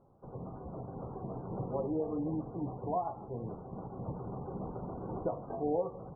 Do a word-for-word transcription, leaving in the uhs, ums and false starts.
What do you ever use these slots in? Stuff for?